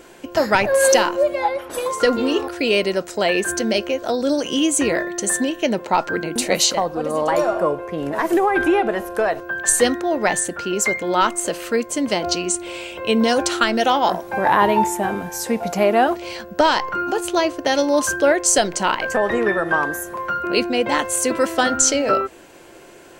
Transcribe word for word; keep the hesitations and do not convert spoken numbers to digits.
the right stuff. So we created a place to make it a little easier to sneak in the proper nutrition. It's called lycopene. I have no idea, but it's good. Simple recipes with lots of fruits and veggies in no time at all. We're adding some sweet potato. But what's life without a little splurge sometime? I told you we were moms. We've made that super fun too.